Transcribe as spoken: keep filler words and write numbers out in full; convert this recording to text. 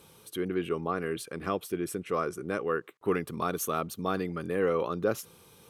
to individual miners and helps to decentralize the network. According to Midas Labs, mining Monero on Destiny